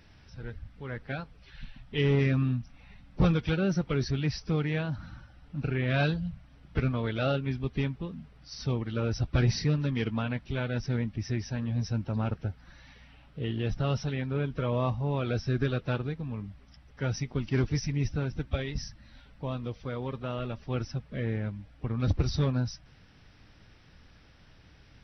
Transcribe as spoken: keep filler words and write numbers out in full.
Por acá. Eh, cuando Clara desapareció, la historia real, pero novelada al mismo tiempo, sobre la desaparición de mi hermana Clara hace veintiséis años en Santa Marta. Ella estaba saliendo del trabajo a las seis de la tarde, como casi cualquier oficinista de este país, cuando fue abordada a la fuerza eh, por unas personas